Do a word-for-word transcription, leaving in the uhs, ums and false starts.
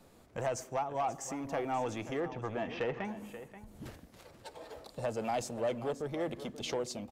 It has flat lock seam technology here to prevent chafing. It has a nice leg gripper here to keep the shorts in